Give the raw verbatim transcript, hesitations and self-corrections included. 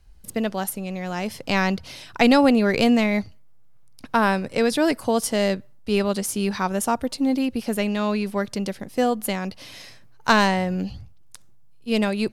it's been a blessing in your life. And I know when you were in there, um, it was really cool to be able to see you have this opportunity, because I know you've worked in different fields, and, um, you know, you,